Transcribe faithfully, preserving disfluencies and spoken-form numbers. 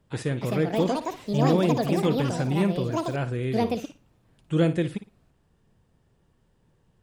que sean correctos y no entiendo el pensamiento detrás de ellos. Durante el fin